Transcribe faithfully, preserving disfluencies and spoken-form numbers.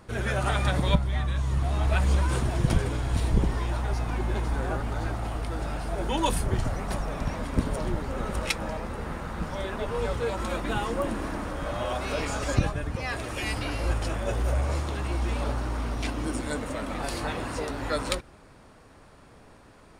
Wolf! Dit is een hele fijne.